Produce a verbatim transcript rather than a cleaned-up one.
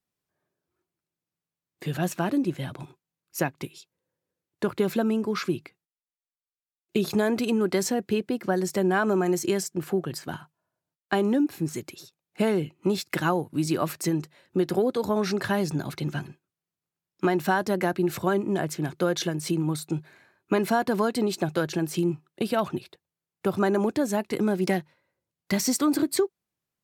»Für was war denn die Werbung?« sagte ich. Doch der Flamingo schwieg. Ich nannte ihn nur deshalb Pepig, weil es der Name meines ersten Vogels war. Ein Nymphensittich, hell, nicht grau, wie sie oft sind, mit rot-orangen Kreisen auf den Wangen. Mein Vater gab ihn Freunden, als wir nach Deutschland ziehen mussten. Mein Vater wollte nicht nach Deutschland ziehen, ich auch nicht. Doch meine Mutter sagte immer wieder, »Das ist unsere Zukunft.«